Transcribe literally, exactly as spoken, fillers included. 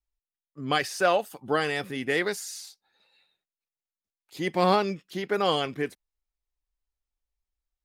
myself, Brian Anthony Davis. Keep on keeping on, Pittsburgh.